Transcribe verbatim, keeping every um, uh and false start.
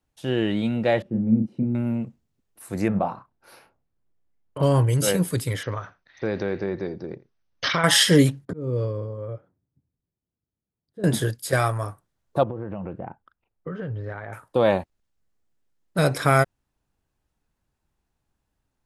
是应该是明清附近吧？哦，明清对附近是吗？对对对对对，他是一个政治家吗？他不是政治家。不是政治家呀。对，那他